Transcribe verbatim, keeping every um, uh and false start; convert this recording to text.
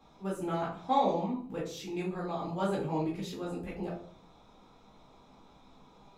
was not home, which she knew her mom wasn't home because she wasn't picking up